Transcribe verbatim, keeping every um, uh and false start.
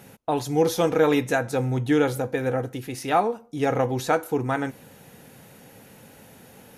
Els murs són realitzats amb motllures de pedra artificial i arrebossat formant en